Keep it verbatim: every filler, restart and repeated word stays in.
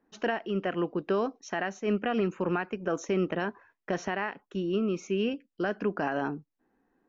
El nostre interlocutor serà sempre l'informàtic del centre, que serà qui iniciï la trucada.